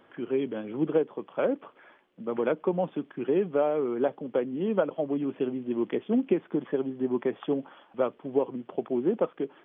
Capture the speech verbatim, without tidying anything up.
curé, ben, je voudrais être prêtre. Ben voilà, comment ce curé va euh, l'accompagner, va le renvoyer au service des vocations, qu'est-ce que le service des vocations va pouvoir lui proposer, parce que